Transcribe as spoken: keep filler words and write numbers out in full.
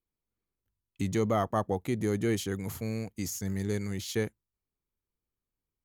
Ìjọba àpapọ̀ kéde ọjọ́ ìṣẹ́gun fún ìsinmi lẹ́nu iṣẹ́.